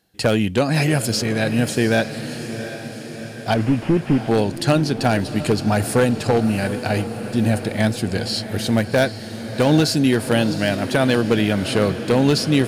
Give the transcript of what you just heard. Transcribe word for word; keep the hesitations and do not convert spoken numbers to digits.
tell you, don't, yeah, you have to say that, you have to say that. I recruit people tons of times because my friend told me I, I didn't have to answer this or something like that. Don't listen to your friends, man. I'm telling everybody on the show, don't listen to your